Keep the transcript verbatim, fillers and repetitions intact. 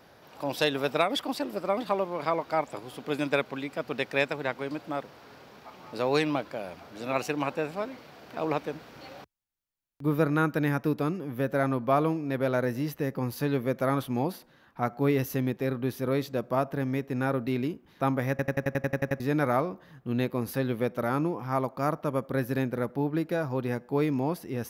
Conselho de Veteranos, Conselho de Veteranos halo halo carta, o Presidente da República tu decreta que aku emit nar. Jauhin maka General Sir Mahathir fali, aul haten. Governante ne hatutan, veterano balong nebela resiste Conselho de Veteranos mos, hakoi é cemitério dos heróis da pátria metinaro dili, também general, no ne Conselho Veterano, halo carta para Presidente da República, hodi hakoi mos e